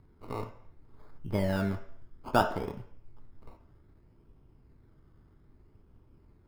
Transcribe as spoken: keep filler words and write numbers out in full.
then button.